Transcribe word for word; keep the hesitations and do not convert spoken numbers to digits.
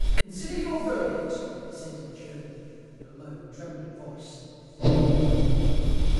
Consider your verdict, said Joe in a low, trembling voice.